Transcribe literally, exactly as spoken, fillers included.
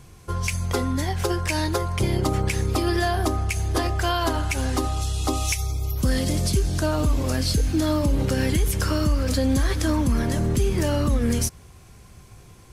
They're never gonna give you love like ours. Where did you go? I should know, but it's cold and I don't wanna be lonely.